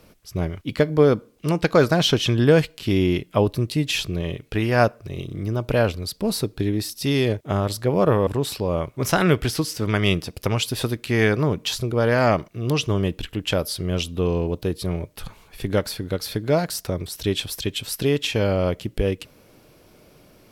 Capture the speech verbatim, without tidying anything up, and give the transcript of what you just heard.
с нами. И как бы, ну, такой, знаешь, очень легкий, аутентичный, приятный, ненапряжный способ перевести а, разговор в русло эмоционального присутствия в моменте, потому что все-таки, ну, честно говоря, нужно уметь переключаться между вот этим вот фигакс, фигакс, фигакс, там, встреча, встреча, встреча, кей пи ай,